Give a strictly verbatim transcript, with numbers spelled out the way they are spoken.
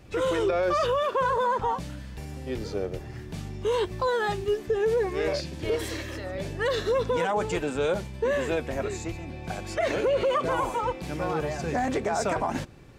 Check windows. You deserve it. I don't deserve it. Yes, you do. Yes, you do. You know what you deserve? You deserve to have a sit-in. Absolutely. Come on, come on, little seat. Down you go, come on.